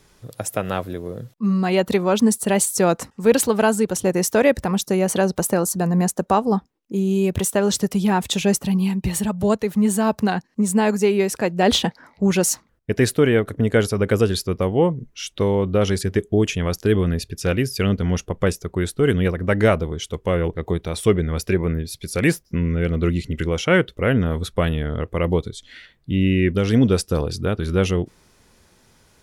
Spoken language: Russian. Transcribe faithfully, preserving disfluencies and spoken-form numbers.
останавливаю. Моя тревожность растет. Выросла в разы после этой истории, потому что я сразу поставила себя на место Павла и представила, что это я в чужой стране, без работы, внезапно. Не знаю, где ее искать дальше. Ужас. Эта история, как мне кажется, доказательство того, что даже если ты очень востребованный специалист, все равно ты можешь попасть в такую историю. Но я так догадываюсь, что Павел какой-то особенный востребованный специалист, наверное, других не приглашают, правильно, в Испанию поработать. И даже ему досталось, да, то есть даже...